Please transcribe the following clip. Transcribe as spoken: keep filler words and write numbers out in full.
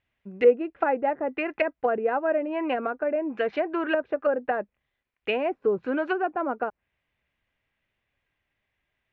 देगीक फायद्या खातीर ते पर्यावरणीय नेमां कडेन जशें दुर्लक्ष करतात तें सोंसूं नजो जाता म्हाका.